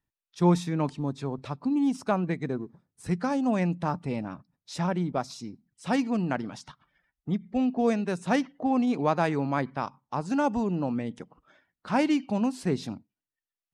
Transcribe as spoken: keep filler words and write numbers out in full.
聴衆の気持ちを巧みに掴んでくれる世界のエンターテイナー、シャーリー・バッシー、最後になりました。日本公演で最高に話題を巻いたアズナブールの名曲、帰り子の青春。